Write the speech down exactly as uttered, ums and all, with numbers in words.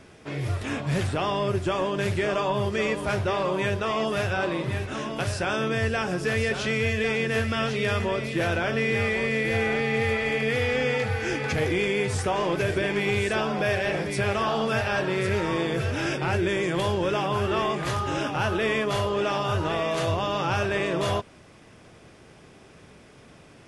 هزار جان گرامی فدای نام علی، قسم لحظه شیرین من یمت گر علی، که ایستاده بمیرم به احترام علی. علی مولانا، علی مولانا، علی مولانا.